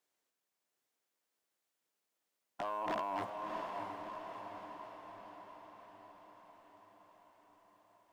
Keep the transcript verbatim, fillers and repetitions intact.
اه اه